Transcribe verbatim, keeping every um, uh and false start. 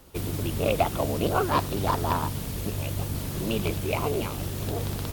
Di Brigata Comunale Ratiala, miles de años.